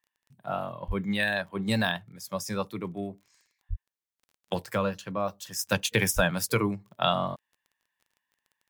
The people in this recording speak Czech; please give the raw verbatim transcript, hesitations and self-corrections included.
uh, hodně, hodně ne. My jsme vlastně za tu dobu potkali třeba tři sta čtyři sta investorů. Uh,